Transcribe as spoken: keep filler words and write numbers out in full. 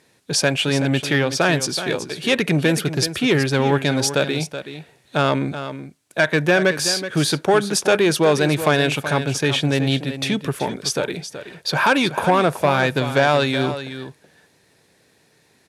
essentially, essentially in the material, material sciences, sciences field. field. He had to convince with his peers that were working on the study, um, um, academics, academics who supported the study, as well as any financial compensation they needed to perform the study. So how do you quantify the value